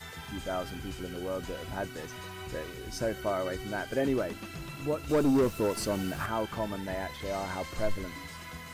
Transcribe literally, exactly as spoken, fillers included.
few thousand people in the world that have had this. But it's so far away from that. But anyway, what what are your thoughts on how common they actually are, how prevalent